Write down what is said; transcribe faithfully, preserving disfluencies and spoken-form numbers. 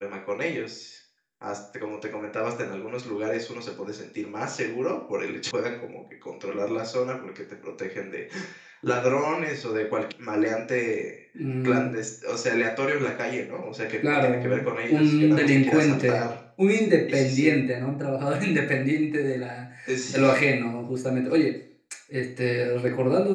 problema con ellos. Hasta, como te comentaba, hasta en algunos lugares uno se puede sentir más seguro por el hecho de que puedan como que controlar la zona porque te protegen de ladrones o de cualquier maleante mm. clandestino, o sea, aleatorio en la calle, ¿no? O sea, que claro, tiene que ver con ellos. Un delincuente, un independiente, sí. ¿no? Un trabajador independiente de, la, sí. de lo ajeno, justamente. Oye, este, recordando